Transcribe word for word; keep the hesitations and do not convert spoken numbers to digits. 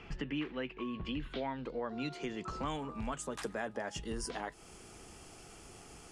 to be like a deformed or mutated clone, much like the Bad Batch is act